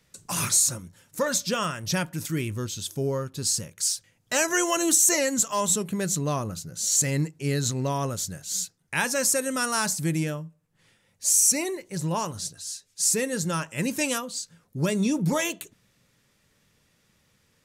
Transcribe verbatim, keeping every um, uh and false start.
Awesome. First John chapter three, verses four to six. Everyone who sins also commits lawlessness. Sin is lawlessness. As I said in my last video, sin is lawlessness. Sin is not anything else. When you break